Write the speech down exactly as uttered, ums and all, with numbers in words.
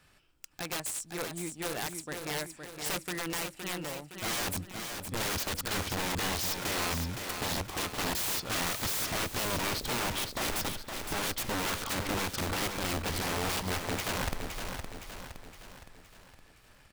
I guess you're, you, you're the expert here. So for your knife handle. Uh, yes, that's correct. There's, um, there's a purpose, uh, a slight bit of those two, which makes it much more comfortable to work and gives you a lot more control.